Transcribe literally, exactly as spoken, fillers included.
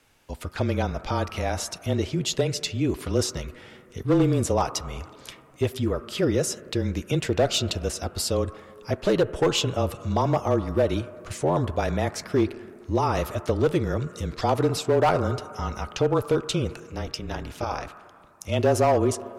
for coming on the podcast, and a huge thanks to you for listening. It really means a lot to me. If you are curious, during the introduction to this episode, I played a portion of Mama Are You Ready, performed by Max Creek, live at the Living Room in Providence, Rhode Island on October thirteenth, nineteen ninety-five. And as always,